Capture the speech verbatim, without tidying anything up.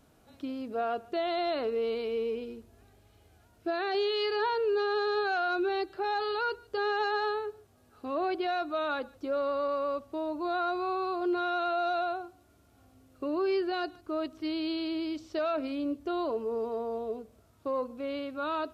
की बातें वे फैरना में खलता हो जा बच्चों पुगवना हुई जात कोची शहीन तो मोत होग बेबात